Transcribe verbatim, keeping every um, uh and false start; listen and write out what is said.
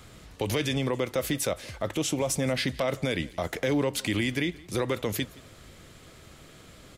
pod vedením Roberta Fica. A kto sú vlastne naši partneri? Ak európski lídri s Robertom Ficom